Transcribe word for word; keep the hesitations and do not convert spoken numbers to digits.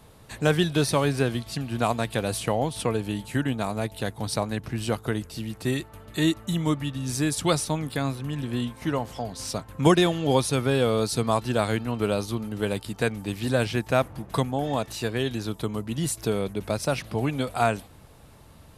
La ville de Sorries est victime d'une arnaque à l'assurance sur les véhicules, une arnaque qui a concerné plusieurs collectivités et immobilisé soixante-quinze mille véhicules en France. Mauléon recevait euh, ce mardi la réunion de la zone Nouvelle-Aquitaine des villages étapes ou comment attirer les automobilistes de passage pour une halte.